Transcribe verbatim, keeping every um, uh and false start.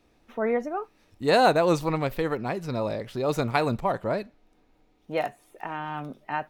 four years ago. Yeah, that was one of my favorite nights in L A, actually. I was in Highland Park, right? Yes, um, at